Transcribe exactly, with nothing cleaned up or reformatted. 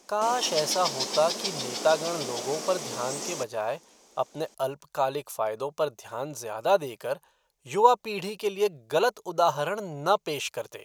काश ऐसा होता कि नेतागण लोगों पर ध्यान के बजाय अपने अल्पकालिक फायदों पर ध्यान ज़्यादा देकर युवा पीढ़ी के लिए गलत उदाहरण न पेश करते।